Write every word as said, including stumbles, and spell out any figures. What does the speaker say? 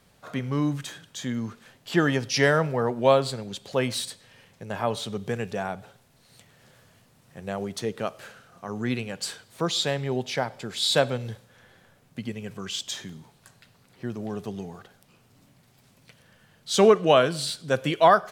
be moved to Kiriath Jearim, where it was, and it was placed in the house of Abinadab. And now we take up our reading at First Samuel chapter seven, beginning at verse two. Hear the word of the Lord. So it was that the ark